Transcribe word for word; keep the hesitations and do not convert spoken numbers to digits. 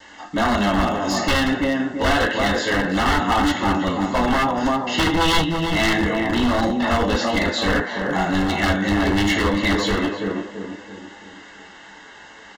melanoma of the skin, bladder cancer, non-Hodgkin lymphoma, kidney and renal pelvis cancer, uh, and then we have endometrial cancer.